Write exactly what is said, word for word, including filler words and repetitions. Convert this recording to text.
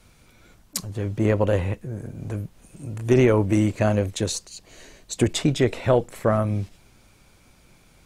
to be able to, the video be kind of just strategic help from